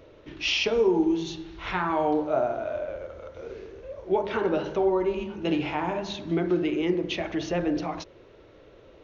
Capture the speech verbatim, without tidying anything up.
shows how uh, what kind of authority that he has. Remember, the end of chapter seven talks